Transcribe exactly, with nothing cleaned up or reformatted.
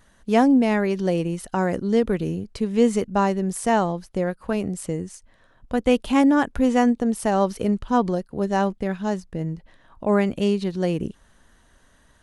Young married ladies are at liberty to visit by themselves their acquaintances, but they cannot present themselves in public without their husband or an aged lady.